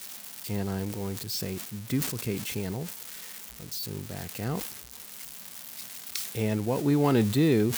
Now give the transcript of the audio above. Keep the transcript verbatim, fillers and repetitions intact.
and I'm going to say duplicate channel. Let's zoom back out. And what we want to do